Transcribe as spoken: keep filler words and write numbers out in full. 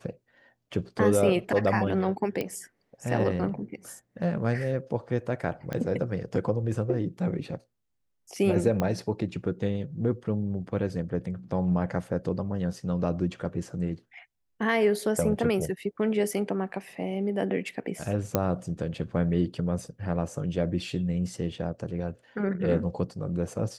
Tipo, Ah, sim, toda, tá toda caro, não manhã. compensa. Se é louco, não É, compensa. é, mas é porque tá caro. Mas ainda bem, eu tô economizando aí, tá, já. Mas é Sim. mais porque, tipo, eu tenho. Meu primo, por exemplo, ele tem que tomar café toda manhã, senão dá dor de cabeça nele. Ah, eu sou Então, assim também. Se tipo, eu fico um dia sem tomar café, me dá dor de é cabeça. exato. Então, tipo, é meio que uma relação de abstinência já, tá ligado? Eu não Uhum. conto o nome dessas